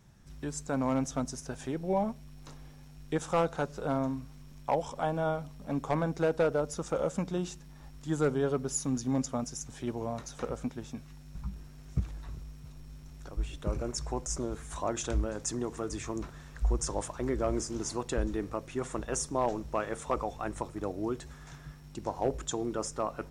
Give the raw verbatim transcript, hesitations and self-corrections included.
ist der neunundzwanzigster Februar. Ifraq hat ähm, auch eine, ein Comment Letter dazu veröffentlicht. Dieser wäre bis zum siebenundzwanzigsten Februar zu veröffentlichen. Darf ich da ganz kurz eine Frage stellen, Herr Zimniok, weil Sie schon kurz darauf eingegangen sind. Das wird ja in dem Papier von ESMA und bei Ifraq auch einfach wiederholt. Die Behauptung, dass da